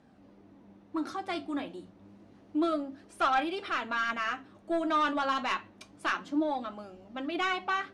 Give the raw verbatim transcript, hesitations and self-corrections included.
มึงเข้าใจกูหน่อยดิมึงสองอาทิตย์ที่ผ่านมานะกูนอนวันละแบบสามชั่วโมงอะมึงมันไม่ได้ปะ